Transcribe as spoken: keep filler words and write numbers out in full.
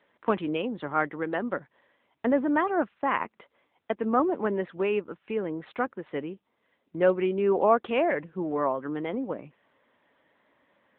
Twenty names are hard to remember. And as a matter of fact, at the moment when this wave of feeling struck the city, nobody knew or cared who were aldermen anyway.